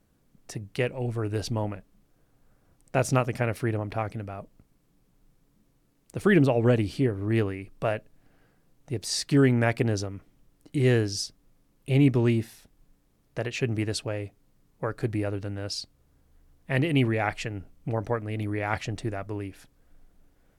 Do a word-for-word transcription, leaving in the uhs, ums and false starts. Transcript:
to get over this moment. That's not the kind of freedom I'm talking about. The freedom's already here, really, but the obscuring mechanism is any belief that it shouldn't be this way, or it could be other than this, and any reaction, more importantly, any reaction to that belief.